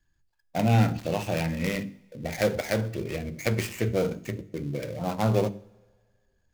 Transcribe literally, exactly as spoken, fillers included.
انا بصراحه يعني ايه، بحب بحب يعني ما بحبش الفكره فكره ال- انا عايز اروح